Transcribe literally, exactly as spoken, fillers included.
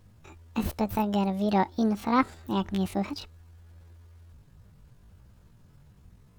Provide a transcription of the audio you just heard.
S P C Gerviro Infra, jak mnie słychać?